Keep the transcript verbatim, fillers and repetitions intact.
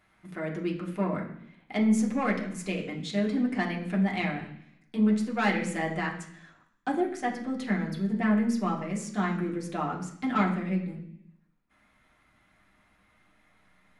for the week before, and in support of the statement showed him a cutting from the Era, in which the writer said that other acceptable terms were the Bounding Suaves, Steingruber's dogs, and Arthur Higney.